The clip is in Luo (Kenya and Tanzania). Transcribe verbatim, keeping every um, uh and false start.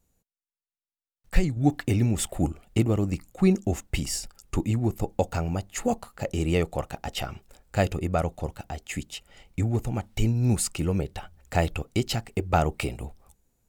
Ka iwuok e Limu School, idwaro dhi Queen of Peace, to iwuotho okang' machuok ka irieyo korka acham, kaeto ibaro korka achwich. Iwuotho matin nus kilomita, kaeto ichak ibaro kendo.